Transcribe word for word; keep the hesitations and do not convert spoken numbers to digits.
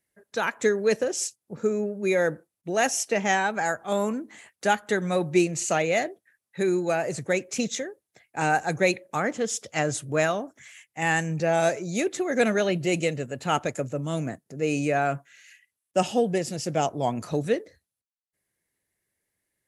doctor with us, who we are blessed to have, our own Doctor Mobeen Syed, who uh, is a great teacher, uh, a great artist as well. And uh, you two are going to really dig into the topic of the moment, the uh, the whole business about long COVID,